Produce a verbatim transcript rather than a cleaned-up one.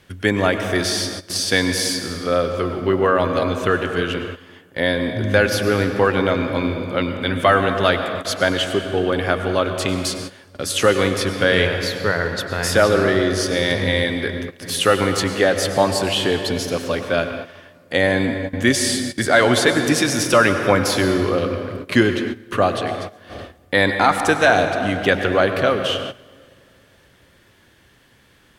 been like this since the, the, we were on, on the third division. And that's really important on, on, on an environment like Spanish football, when you have a lot of teams uh, struggling to pay yes, salaries and, and struggling to get sponsorships and stuff like that. And this is, I always say that this is the starting point to a good project. And after that, you get the right coach.